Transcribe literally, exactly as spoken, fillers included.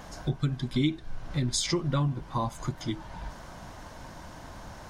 opened the gate and strode down the path quickly.